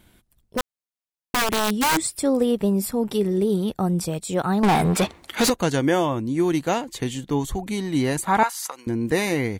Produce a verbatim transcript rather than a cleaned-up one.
Iori used to live in Sogilli on Jeju Island. 해석하자면 이효리가 제주도 소길리에 살았었는데